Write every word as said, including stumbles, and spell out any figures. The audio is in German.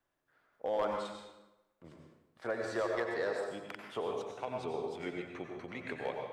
Und vielleicht ist sie auch jetzt erst wie zu uns gekommen, so, so wirklich publik geworden.